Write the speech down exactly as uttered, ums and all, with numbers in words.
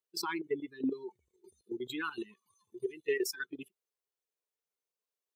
design del livello originale. Ovviamente sarà più difficile